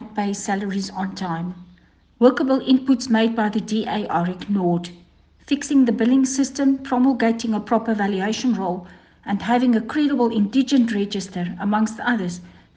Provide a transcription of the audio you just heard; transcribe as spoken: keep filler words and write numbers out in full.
pay salaries on time. Workable inputs made by the D A are ignored. Fixing the billing system, promulgating a proper valuation role, and having a credible indigent register, amongst others,